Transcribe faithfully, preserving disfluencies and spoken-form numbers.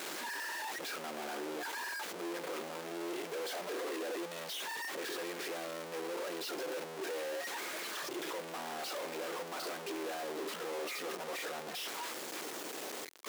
es una maravilla. Muy bien, pues muy interesante porque ya tienes experiencia en Europa y eso te permite ir con más, o mirar con más tranquilidad los, los nuevos planes.